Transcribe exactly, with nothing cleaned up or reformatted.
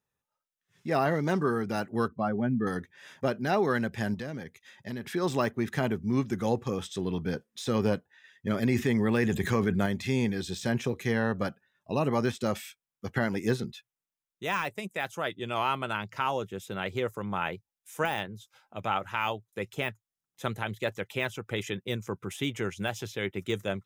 Yeah, I remember that work by Wenberg, but now we're in a pandemic, and it feels like we've kind of moved the goalposts a little bit so that, you know, anything related to COVID nineteen is essential care, but a lot of other stuff apparently isn't. Yeah, I think that's right. You know, I'm an oncologist, and I hear from my friends about how they can't sometimes get their cancer patient in for procedures necessary to give them